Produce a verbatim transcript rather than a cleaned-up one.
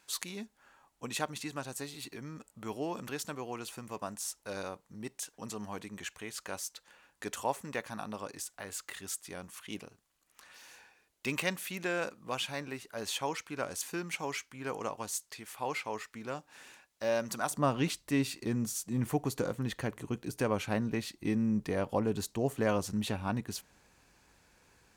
Ski. Und ich habe mich diesmal tatsächlich im Büro, im Dresdner Büro des Filmverbands äh, mit unserem heutigen Gesprächsgast getroffen, der kein anderer ist als Christian Friedl. Den kennen viele wahrscheinlich als Schauspieler, als Filmschauspieler oder auch als T V-Schauspieler. Ähm, zum ersten Mal richtig ins, in den Fokus der Öffentlichkeit gerückt ist er wahrscheinlich in der Rolle des Dorflehrers in Michael Hanekes